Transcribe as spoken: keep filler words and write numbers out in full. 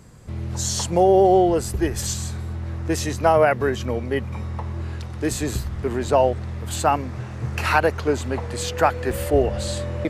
Small as this, this is no Aboriginal midden. This is the result of some cataclysmic destructive force.